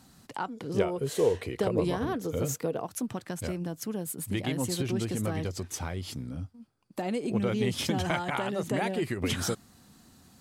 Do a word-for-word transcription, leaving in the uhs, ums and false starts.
ab. So. Ja, ist so okay. Kann da, man ja, machen, also, das gehört auch zum Podcast-Leben ja. dazu. Das ist nicht Wir geben uns zwischendurch so immer wieder so Zeichen. Ne? Deine ignoriere ich knallhart. Ja, das deine, merke ich übrigens.